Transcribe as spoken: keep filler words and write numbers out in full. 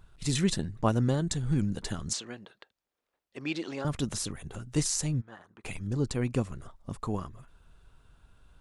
It is written by the man to whom the town surrendered. Immediately after the surrender, this same man became military governor of Coamo.